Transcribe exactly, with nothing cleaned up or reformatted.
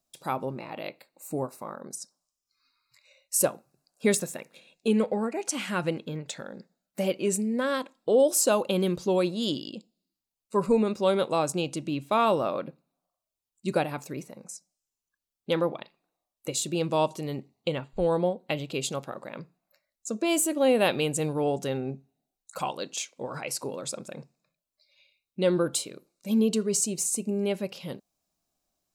problematic for farms. So here's the thing. In order to have an intern that is not also an employee for whom employment laws need to be followed, you got to have three things. Number one, they should be involved in an, in a formal educational program. So basically that means enrolled in college or high school or something. Number two, they need to receive significant